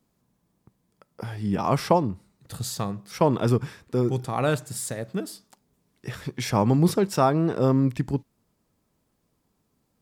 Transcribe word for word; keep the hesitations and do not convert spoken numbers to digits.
Ja, schon. Interessant. Schon, also... Da, brutaler als das Sadness? Schau, man muss halt sagen, ähm, die Brut-